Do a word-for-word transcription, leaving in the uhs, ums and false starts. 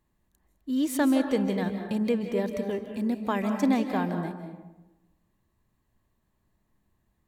ഈ സമയത്തെന്തിനാ എന്റെ വിദ്യാർത്ഥികൾ എന്നെ പഴഞ്ചനായി കാണുന്നെ?